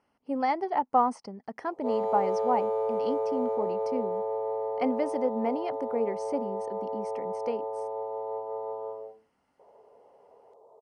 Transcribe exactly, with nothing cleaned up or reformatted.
He landed at Boston accompanied by his wife in eighteen forty-two and visited many of the greater cities of the eastern states.